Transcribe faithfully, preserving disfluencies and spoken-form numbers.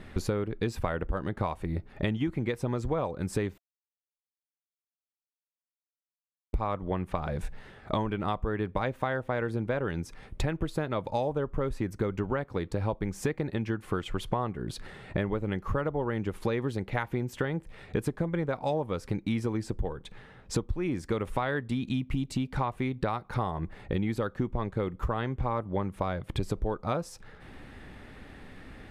Episode is Fire Department Coffee, and you can get some as well and save Pod fifteen. Owned and operated by firefighters and veterans, ten percent of all their proceeds go directly to helping sick and injured first responders. And with an incredible range of flavors and caffeine strength, it's a company that all of us can easily support. So please go to fire dept coffee dot com and use our coupon code crime pod fifteen to support us